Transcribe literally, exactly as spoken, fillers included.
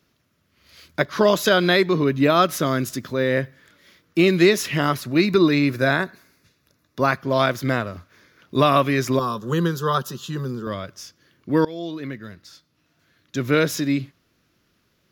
Across our neighbourhood, yard signs declare, "In this house we believe that Black Lives Matter. Love is love. Women's rights are human rights. We're all immigrants. Diversity